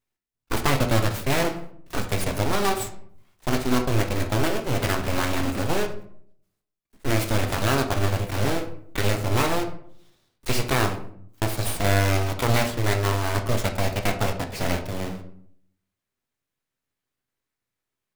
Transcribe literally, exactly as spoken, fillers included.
Αυτό είναι το τελευταίο αυτής της εβδομάδας. Θα τα ξαναπούμε την επόμενη για την Αμπριλάνια Μηδοδού. Να είστε όλοι καλά, να πάμε πολύ καλή, καλή εβδομάδα. Φυσικά θα σας καλέσουμε να ακούσετε και τα υπόλοιπα, ξέρετε.